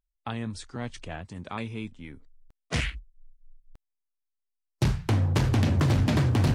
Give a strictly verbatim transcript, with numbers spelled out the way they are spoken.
I am Scratch Cat and I hate you.